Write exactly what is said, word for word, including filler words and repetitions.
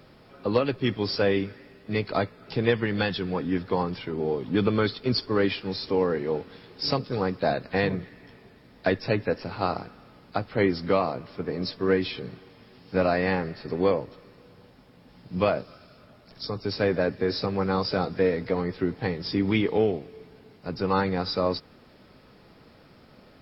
A lot of people say, Nick, I can never imagine what you've gone through, or you're the most inspirational story, or something like that. And I take that to heart. I praise God for the inspiration that I am to the world. But it's not to say that there's someone else out there going through pain. See, we all are denying ourselves